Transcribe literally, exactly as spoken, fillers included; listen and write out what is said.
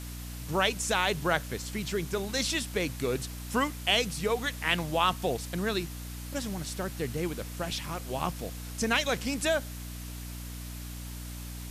Bright Side Breakfast, featuring delicious baked goods, fruit, eggs, yogurt, and waffles. And really, who doesn't want to start their day with a fresh hot waffle? Tonight, La Quinta,